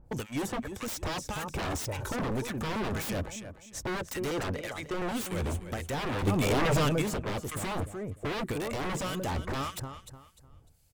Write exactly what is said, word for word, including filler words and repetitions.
The Music Stop Podcast, included with your Prime membership. Stay up to date on everything newsworthy by downloading the Amazon Music app for free, or go to amazon dot com.